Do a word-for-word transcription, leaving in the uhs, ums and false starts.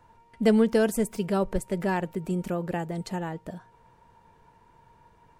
De multe ori se strigau peste gard dintr-o ogradă în cealaltă.